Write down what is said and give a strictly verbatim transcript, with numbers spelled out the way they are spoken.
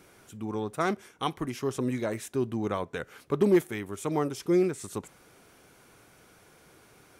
to do it all the time. I'm pretty sure some of you guys still do it out there. But do me a favor, somewhere on the screen, that's a subscribe.